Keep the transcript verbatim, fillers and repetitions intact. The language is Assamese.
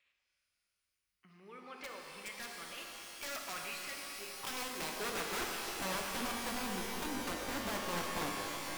মোৰ মতে অভিনেতাজনে তেওঁৰ অনিচ্ছাৰে